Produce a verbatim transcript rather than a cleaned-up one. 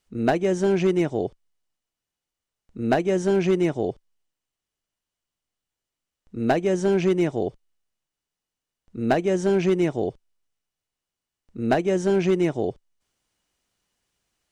Magasins généraux. Magasins généraux. Magasins généraux. Magasins généraux. Magasins généraux.